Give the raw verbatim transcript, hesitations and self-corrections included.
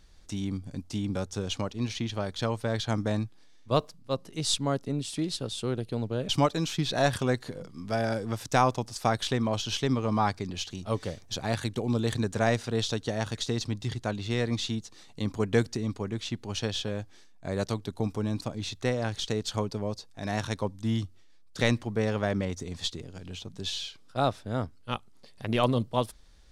team, een team dat uh, Smart Industries, waar ik zelf werkzaam ben. Wat, wat is Smart Industries? Oh, sorry dat ik je onderbreek. Smart Industries is eigenlijk, wij, we vertalen het altijd vaak slim als de slimmere maakindustrie. Okay. Dus eigenlijk de onderliggende drijver is dat je eigenlijk steeds meer digitalisering ziet in producten, in productieprocessen. Uh, dat ook de component van I C T eigenlijk steeds groter wordt. En eigenlijk op die trend proberen wij mee te investeren. Dus dat is... Gaaf, ja. ja. En die andere